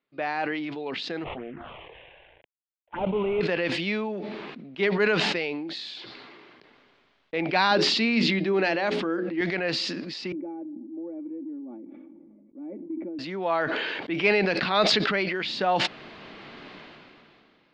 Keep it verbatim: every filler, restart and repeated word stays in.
bad or evil or sinful. I believe that if you get rid of things and God sees you doing that effort, you're going to see God more evident in your life, right? Because you are beginning to consecrate yourself